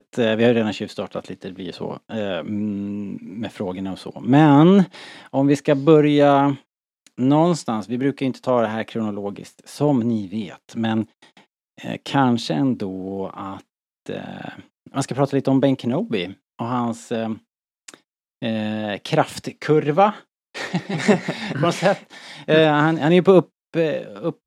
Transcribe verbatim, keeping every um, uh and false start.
Vi har ju redan tjuvstartat lite, det blir ju så. Med frågorna och så. Men om vi ska börja någonstans. Vi brukar inte ta det här kronologiskt som ni vet. Men kanske ändå att man ska prata lite om Ben Kenobi. Och hans eh, kraftkurva. På något sätt. Eh, han, han är ju på upp, upp,